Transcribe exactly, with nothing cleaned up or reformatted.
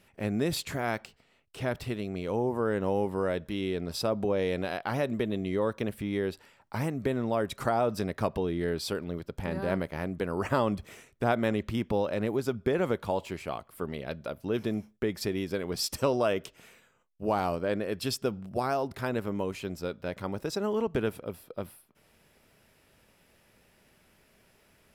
And this track kept hitting me over and over. I'd be in the subway, and I hadn't been in New York in a few years. I hadn't been in large crowds in a couple of years, certainly with the pandemic. Yeah. I hadn't been around that many people, and it was a bit of a culture shock for me. I'd, I've lived in big cities, and it was still like, wow. And it just the wild kind of emotions that, that come with this, and a little bit of, of, of